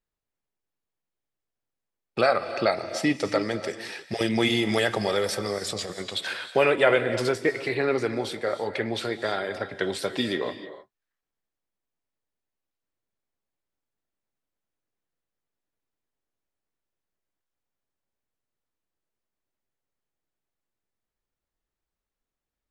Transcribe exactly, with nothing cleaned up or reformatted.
Claro, claro, sí, totalmente. Muy, muy, muy a como debe ser uno de esos eventos. Bueno, y a ver, entonces, ¿qué, qué géneros de música o qué música es la que te gusta a ti, digo?